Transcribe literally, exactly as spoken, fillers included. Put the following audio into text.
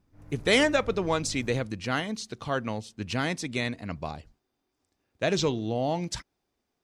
If they end up with the one seed, they have the Giants, the Cardinals, the Giants again, and a bye. That is a long time.